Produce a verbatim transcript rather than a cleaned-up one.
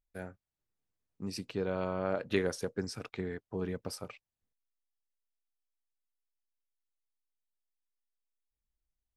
O sea, ni siquiera llegaste a pensar que podría pasar.